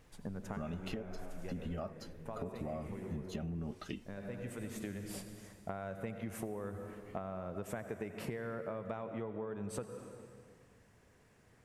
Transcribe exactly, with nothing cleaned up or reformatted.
Ronnie Kett, Didiat, Kotlar and Yamunotri. Uh, thank you for these students. Uh, thank you for uh, the fact that they care about your word in such